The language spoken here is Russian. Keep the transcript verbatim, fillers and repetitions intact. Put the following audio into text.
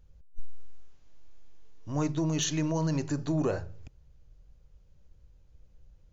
мой думаешь лимонами ты дура